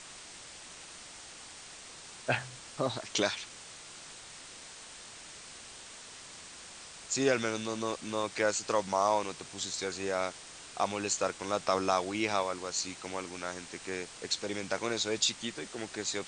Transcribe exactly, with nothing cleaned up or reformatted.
Claro. Sí, al menos no, no, no quedaste traumado, no te pusiste así a, a molestar con la tabla Ouija o algo así, como alguna gente que experimenta con eso de chiquito y como que se